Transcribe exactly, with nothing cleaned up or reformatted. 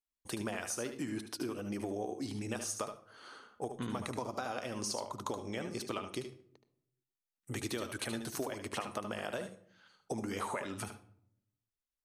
med sig ut ur en nivå och in i nästa. Och mm. man kan bara bära en sak åt gången i Spelunky. Vilket gör att du kan inte få äggplantan med dig om du är själv.